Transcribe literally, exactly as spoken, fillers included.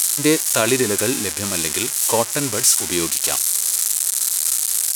ഇതിൻ്റെ തളിരിലകൾ ലഭ്യമല്ലെങ്കിൽ cotton buds ഉപയോഗിക്കാം.